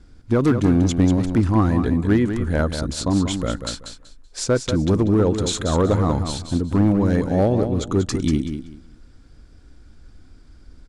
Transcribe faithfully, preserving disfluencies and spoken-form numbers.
the other dunes being left behind and grieved perhaps in some respects, set to with a will to scour the house and to bring away all that was good to eat.